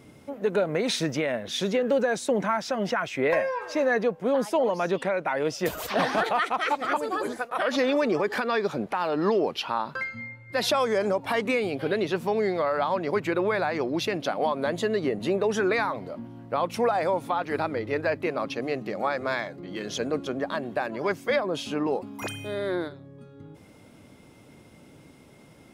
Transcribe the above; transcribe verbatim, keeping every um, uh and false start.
那个没时间，时间都在送他上下学，现在就不用送了嘛，就开始打游戏了。而且因为你会看到一个很大的落差。 在校园里头拍电影，可能你是风云儿，然后你会觉得未来有无限展望，男生的眼睛都是亮的。然后出来以后，发觉他每天在电脑前面点外卖，眼神都真的暗淡，你会非常的失落。嗯。